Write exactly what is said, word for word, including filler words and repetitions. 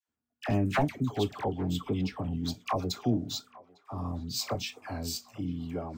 And that can cause problems when you're trying to use other tools, um, such as the um,